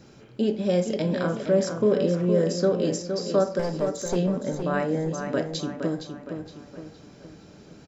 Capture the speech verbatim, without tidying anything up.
It has an alfresco area, so it's sort of the same ambience but cheaper.